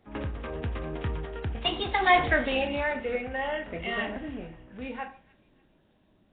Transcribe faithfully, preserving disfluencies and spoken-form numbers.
Thank you so much for being here and doing this. Thank you for having me. We have